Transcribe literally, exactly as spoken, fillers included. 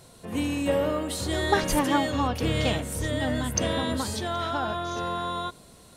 No matter how hard it gets, no matter how much it hurts,